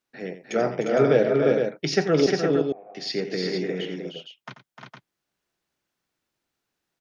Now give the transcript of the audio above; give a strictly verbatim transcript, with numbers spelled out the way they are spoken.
eh, Joan Peñalver, y se produjo veintisiete videos.